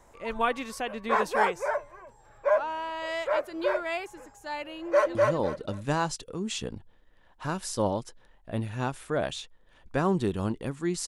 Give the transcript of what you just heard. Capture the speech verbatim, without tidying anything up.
And why'd you decide to do this race? Uh, it's a new race. It's exciting. Beheld a vast ocean, half salt and half fresh, bounded on every